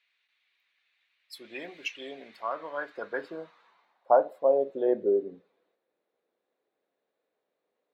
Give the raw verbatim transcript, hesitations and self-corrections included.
Zudem bestehen im Talbereich der Bäche kalkfreie Kleeböden.